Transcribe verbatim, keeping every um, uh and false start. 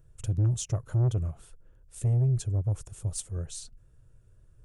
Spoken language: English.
had not struck hard enough, fearing to rub off the phosphorus.